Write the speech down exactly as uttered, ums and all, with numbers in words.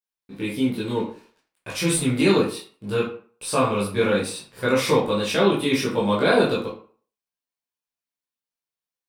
Прикиньте, ну, а что с ним делать? Да сам разбирайся. Хорошо, поначалу тебе еще помогают, а по-